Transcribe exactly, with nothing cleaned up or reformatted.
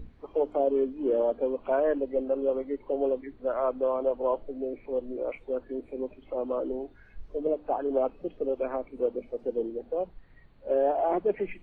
خۆپارێزیە واتە وقایە لەگەڵ لەگەڵی کۆمەڵە ئادەوانە بڕاستنی شۆر ئاشتیاتی سەنەت و سامان و کۆمەڵە تعلیمات تر لە داهاتی بە دەستەکە دەنگەکە هەدەفێکی